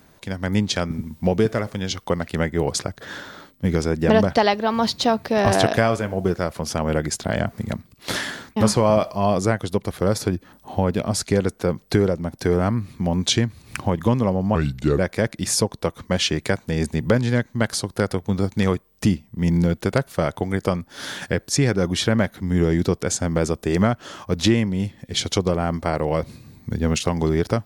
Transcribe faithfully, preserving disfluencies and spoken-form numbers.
akinek meg nincsen mobiltelefonja, és akkor neki meg jó Slack. Még az egy ember. Mert a Telegram az csak... Az csak kell az egy mobiltelefon számú, hogy regisztrálják, igen. Ja. Na szóval az Ákos dobta fel ezt, hogy, hogy azt kérdezte tőled meg tőlem, Moncsi, hogy gondolom a mai gyerekek is szoktak meséket nézni. Benjinek meg szoktátok mutatni, hogy ti mind nőttetek fel. Konkrétan egy pszichedelikus remek műről jutott eszembe ez a téma. A Jamie és a Csodalámpáról, ugye most angolul írta,